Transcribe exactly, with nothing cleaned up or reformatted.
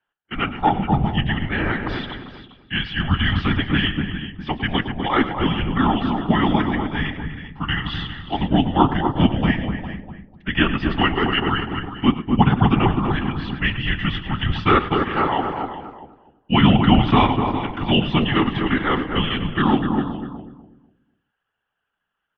And then what you do next is you reduce, I think they, something like five billion barrels of oil, I think they produce on the world market globally. Again, this is going by memory, but whatever the number is, maybe you just reduce that by half. Oil goes up, because all of a sudden you have a two and a half billion barrel